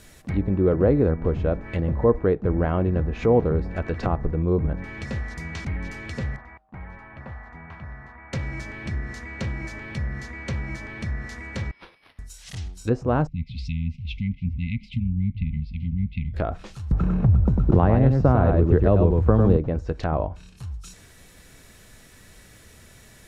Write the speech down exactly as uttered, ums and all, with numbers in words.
You can do a regular push-up and incorporate the rounding of the shoulders at the top of the movement. This last exercise strengthens the external rotators of your rotator cuff. Lie on your side with your elbow firmly against the towel.